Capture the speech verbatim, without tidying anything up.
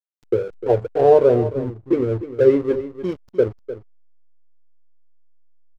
of R and D David Easton.